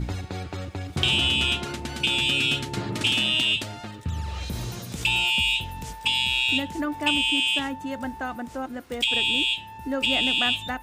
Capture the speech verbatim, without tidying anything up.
នៅក្នុងកម្មវិធីផ្សាយជាបន្តបន្ទាប់នៅពេលព្រឹកនេះលោកអ្នកនឹងបានស្ដាប់